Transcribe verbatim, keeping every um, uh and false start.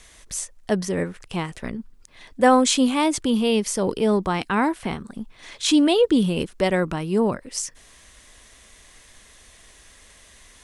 observed Catherine. Though she has behaved so ill by our family, she may behave better by yours.